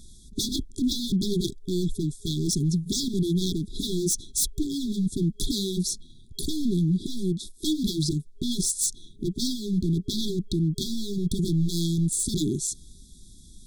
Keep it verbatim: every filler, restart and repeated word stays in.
Imagine the awful thousands, vomiting out of hills, sprawling from caves, crawling huge fingers of beasts, around and about and down to the main cities.